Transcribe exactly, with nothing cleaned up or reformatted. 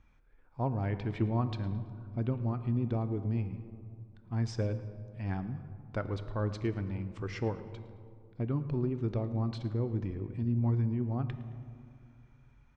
"All right, if you want him. I don't want any dog with me." I said, "Am," that was Pard's given name for short. "I don't believe the dog wants to go with you any more than you want."